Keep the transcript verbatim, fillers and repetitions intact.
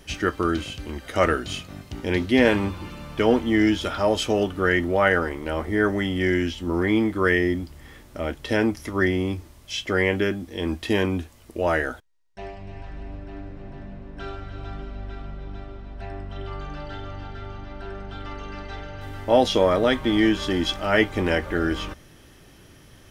strippers and cutters. And again, don't use the household grade wiring. Now here we used marine grade uh, ten three stranded and tinned wire. Also, I like to use these eye connectors